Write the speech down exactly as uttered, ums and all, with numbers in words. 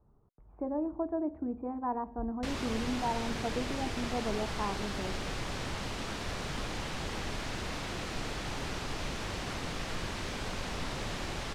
صدای خود را به توییتر و رسانه‌های دینی می‌برند تا بگوید این را باید تغییر داد.